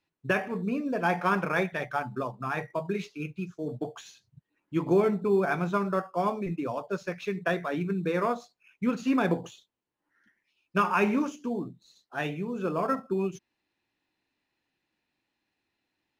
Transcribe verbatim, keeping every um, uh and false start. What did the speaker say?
that would mean that I can't write, I can't blog. Now, I've published eighty-four books. You go into amazon dot com, in the author section, type Ivan Beiros, you'll see my books. Now, I use tools. I use a lot of tools